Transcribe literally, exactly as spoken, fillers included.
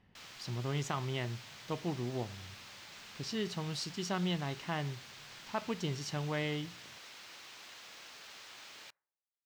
什么东西上面都不如我们。可是从实际上面来看，它不仅是成为